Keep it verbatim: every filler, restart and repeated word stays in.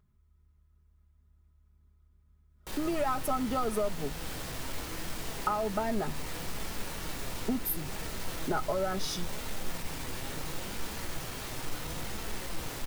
Mmiri atọ ndị ọzọ bụ Albana, Utu na Oranshi.